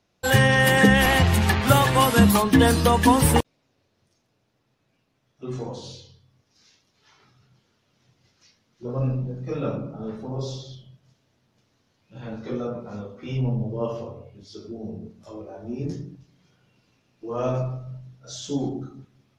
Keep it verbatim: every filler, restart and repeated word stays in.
Loco de contento con su... الفرص. لما نتكلم عن الفرص نحن نتكلم عن القيمة المضافة للزبون أو العميل والسوق